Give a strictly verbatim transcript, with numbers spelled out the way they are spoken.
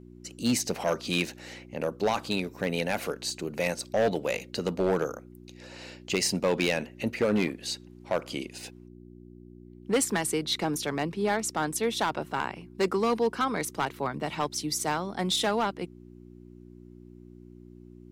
east of Kharkiv and are blocking Ukrainian efforts to advance all the way to the border. Jason Beaubien, N P R News, Kharkiv. This message comes from N P R sponsor Shopify, the global commerce platform that helps you sell and show up